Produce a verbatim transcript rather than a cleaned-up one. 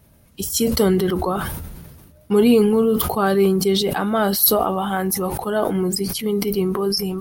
Icyitonderwa: Muri iyi nkuru twarengeje amaso abahanzi bakora umuziki w'indirimbo zihimbaza Imana.